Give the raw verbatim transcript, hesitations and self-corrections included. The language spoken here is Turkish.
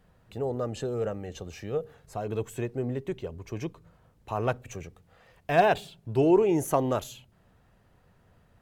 Yine ondan bir şey öğrenmeye çalışıyor. Saygıda kusur etmiyor millet diyor ki ya bu çocuk parlak bir çocuk. Eğer doğru insanlar